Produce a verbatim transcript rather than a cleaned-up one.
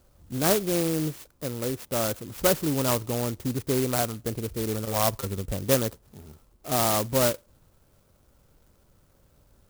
night games and late starts, especially when I was going to the stadium. I haven't been to the stadium in a while because of the pandemic. Mm-hmm. Uh, but